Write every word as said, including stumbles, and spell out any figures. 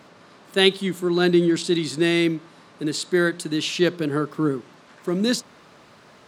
Thank you for lending your city's name and the spirit to this ship and her crew. From this